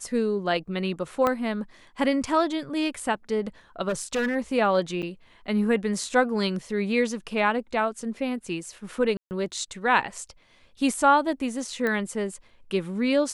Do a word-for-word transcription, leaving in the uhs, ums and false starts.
who, like many before him, had intelligently accepted of a sterner theology, and who had been struggling through years of chaotic doubts and fancies for footing on which to rest, he saw that these assurances gave real